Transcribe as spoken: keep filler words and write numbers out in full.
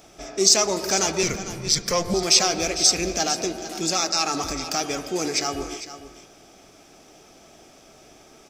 in shagon kana biyar jika goma sha biyar ishirin talatin to za a ƙara maka jika biyar kowane shago.